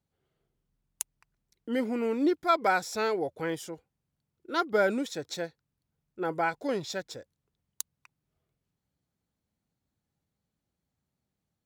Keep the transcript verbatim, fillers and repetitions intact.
Mihunu nnipa baasa wɔ kwan so, na baanu hyɛ kyɛ, na baako nhyɛ kyɛ.